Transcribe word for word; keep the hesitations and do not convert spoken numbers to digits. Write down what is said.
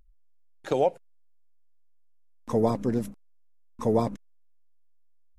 Co-op. Cooperative. Co-op.